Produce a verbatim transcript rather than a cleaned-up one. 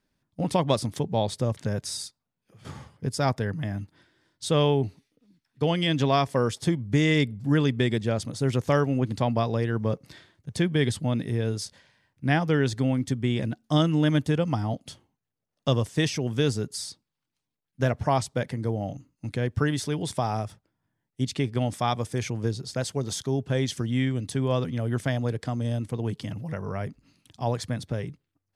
I want to talk about some football stuff that's it's out there, man. So going in July first, two big, really big adjustments. There's a third one we can talk about later, but the two biggest one is now there is going to be an unlimited amount of official visits that a prospect can go on. Okay, previously it was five. Each kid could go on five official visits. That's where the school pays for you and two other, you know, your family to come in for the weekend, whatever, right? All expense paid.